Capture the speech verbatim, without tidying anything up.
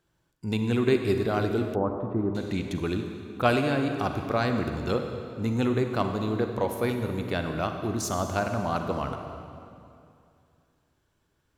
നിങ്ങളുടെ എതിരാളികൾ പോസ്റ്റ് ചെയ്യുന്ന ട്വീറ്റുകളിൽ കളിയായി അഭിപ്രായമിടുന്നത് നിങ്ങളുടെ കമ്പനിയുടെ പ്രൊഫൈൽ നിർമ്മിക്കാനുള്ള ഒരു സാധാരണ മാർഗമാണ്.